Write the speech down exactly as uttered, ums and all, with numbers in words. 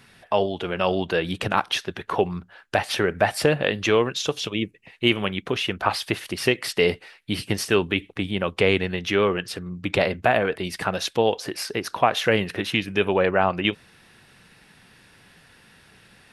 older and older, you can actually become better and better at endurance stuff. So even, even when you're pushing past fifty, sixty, you can still be, be, you know, gaining endurance and be getting better at these kind of sports. It's it's quite strange because it's usually the other way around. The